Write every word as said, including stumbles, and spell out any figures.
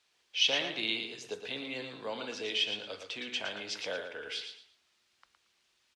Shangdi is the pinyin romanization of two Chinese characters.